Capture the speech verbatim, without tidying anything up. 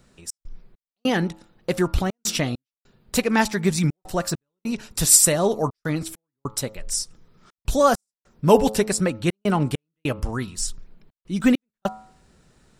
And if your plans change, Ticketmaster gives you more flexibility to sell or transfer your tickets. Plus, mobile tickets make getting in on game day a breeze. You can